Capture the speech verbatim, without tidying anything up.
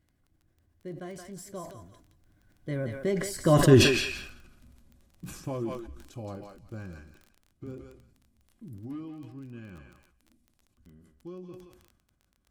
They're based in Scotland. They're a big Scottish folk type band, but world renowned. Well, the,